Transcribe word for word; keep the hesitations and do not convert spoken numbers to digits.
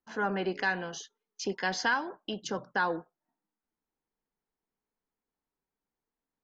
afroamericanos, chickasaw y choctaw.